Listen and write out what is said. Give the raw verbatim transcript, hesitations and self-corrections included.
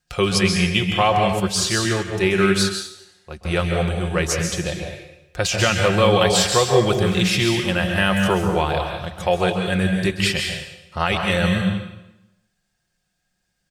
posing a new problem for serial daters like the young woman who writes in today. Pastor John, hello. I struggle with an issue and I have for a while. I call it an addiction. I am